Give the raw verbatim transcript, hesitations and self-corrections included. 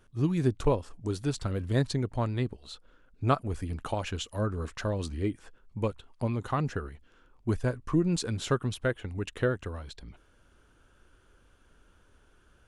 Louis the Twelfth was this time advancing upon Naples, not with the incautious ardor of Charles the Eighth, but, on the contrary, with that prudence and circumspection which characterized him.